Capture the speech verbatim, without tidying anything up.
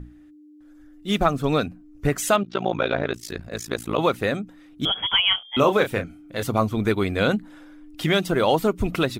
이 방송은 백삼 점 오 메가헤르츠 에스비에스 러브 에프엠, 러브 에프엠에서 방송되고 있는 김현철의 어설픈 클래식